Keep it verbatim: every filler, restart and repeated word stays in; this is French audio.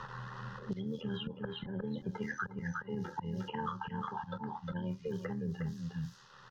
L'immigration algérienne est extrêmement faible à l'écart à l'arrivée au Canada.